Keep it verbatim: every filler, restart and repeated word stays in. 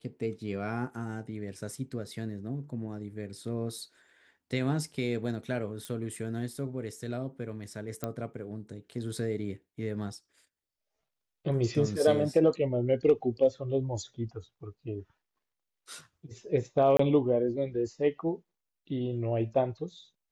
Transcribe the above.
que te lleva a diversas situaciones, ¿no? Como a diversos temas que, bueno, claro, soluciono esto por este lado, pero me sale esta otra pregunta, ¿y qué sucedería? Y demás. A mí sinceramente Entonces, lo que más me preocupa son los mosquitos, porque es- he estado en lugares donde es seco y no hay tantos.